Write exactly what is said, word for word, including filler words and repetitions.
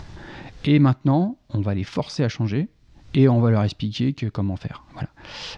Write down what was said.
Et maintenant, on va les forcer à changer et on va leur expliquer que, comment faire. Voilà.